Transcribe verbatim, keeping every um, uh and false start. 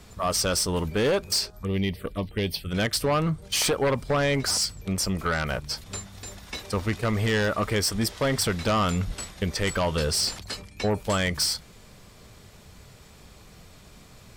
Process a little bit. What do we need for upgrades for the next one? Shitload of planks and some granite. So if we come here, okay, so these planks are done. We can take all this. Four planks.